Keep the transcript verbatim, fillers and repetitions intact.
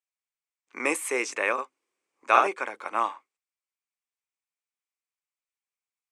メッセージだよ。誰からかな？